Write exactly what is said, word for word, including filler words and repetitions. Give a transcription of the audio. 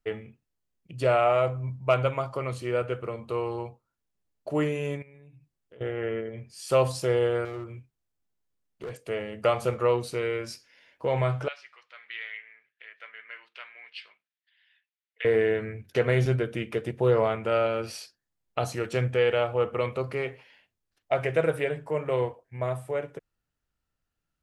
Eh, ya bandas más conocidas de pronto Queen, eh, Soft Cell, este, Guns N' Roses, como más clásicos también, eh, también me gustan mucho. Em, ¿qué me dices de ti? ¿Qué tipo de bandas así ochenteras o de pronto qué, a qué te refieres con lo más fuerte?